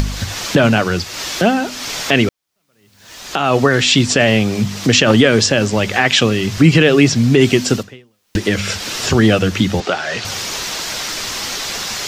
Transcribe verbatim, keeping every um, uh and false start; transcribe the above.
No, not Riz. Uh, anyway. Uh, where she's saying, Michelle Yeoh says, like, actually, we could at least make it to the payload if three other people die.